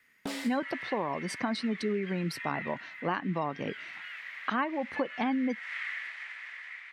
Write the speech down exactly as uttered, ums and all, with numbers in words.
Note the plural. This comes from the Douay-Rheims Bible, Latin Vulgate. I will put enmity